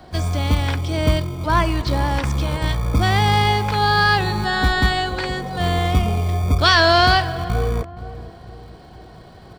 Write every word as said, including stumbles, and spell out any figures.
Understand, kid, why you just can't play Fortnite with me. Cloud.